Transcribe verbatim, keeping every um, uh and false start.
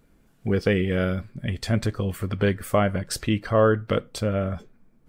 with a uh, a tentacle for the big five X P card, but uh,